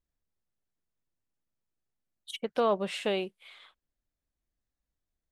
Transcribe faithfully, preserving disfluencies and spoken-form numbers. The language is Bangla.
সে তো অবশ্যই।